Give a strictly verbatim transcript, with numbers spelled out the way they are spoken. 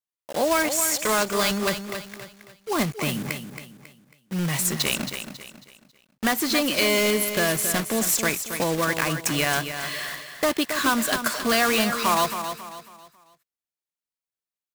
or struggling with one thing, messaging. Messaging is the simple, straightforward idea that becomes a clarion call